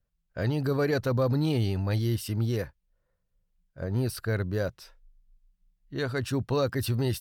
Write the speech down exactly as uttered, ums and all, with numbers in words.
Они говорят обо мне и моей семье. Они скорбят. Я хочу плакать вместе